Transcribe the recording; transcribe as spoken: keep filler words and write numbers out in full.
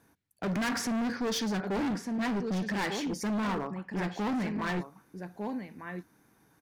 Однак самих лише законів навіть найкращих замало. Закони мають закони мають